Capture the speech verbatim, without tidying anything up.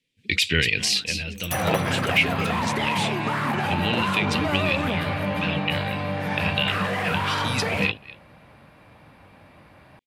experience and has done a lot of construction work in his life. And one of the things I really admire about Aaron and uh, how he's been able